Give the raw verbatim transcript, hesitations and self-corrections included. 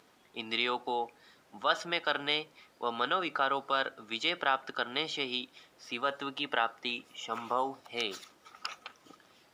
इंद्रियों को वश में करने व मनोविकारों पर विजय प्राप्त करने से ही शिवत्व की प्राप्ति संभव है।